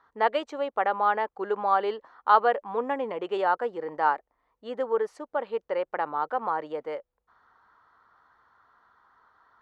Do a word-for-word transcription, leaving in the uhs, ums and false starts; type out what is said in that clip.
நகைச்சுவை படமான குலுமாலில் அவர் முன்னணி நடிகையாக இருந்தார். இது ஒரு சூப்பர் ஹிட் திரைப்படமாக மாறியது.